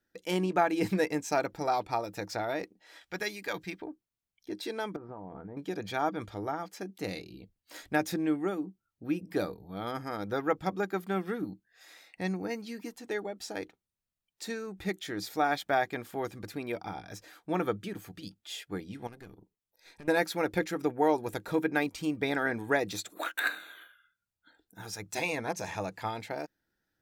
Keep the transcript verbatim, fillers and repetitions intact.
anybody in the inside of Palau politics, all right? But there you go, people. Get your numbers on and get a job in Palau today. Now to Nauru we go. Uh-huh, the Republic of Nauru. And when you get to their website, two pictures flash back and forth in between your eyes. One of a beautiful beach where you want to go. And the next one, a picture of the world with a covid nineteen banner in red. Just, I was like, damn, that's a hella contrast.